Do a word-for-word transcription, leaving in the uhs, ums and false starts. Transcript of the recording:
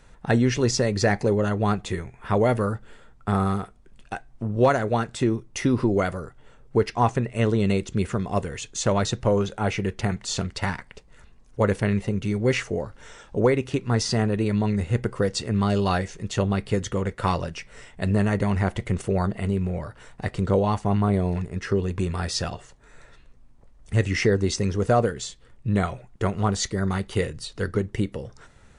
I usually say exactly what I want to. However, uh, what I want to to whoever, which often alienates me from others. So I suppose I should attempt some tact. What, if anything, do you wish for? A way to keep my sanity among the hypocrites in my life until my kids go to college, and then I don't have to conform anymore. I can go off on my own and truly be myself. Have you shared these things with others? No. Don't want to scare my kids. They're good people.